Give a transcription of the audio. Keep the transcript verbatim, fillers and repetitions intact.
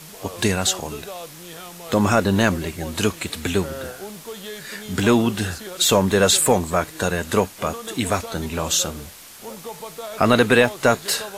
åt deras håll. De hade nämligen druckit blod. Blod som deras fångvaktare droppat i vattenglasen. Han hade berättat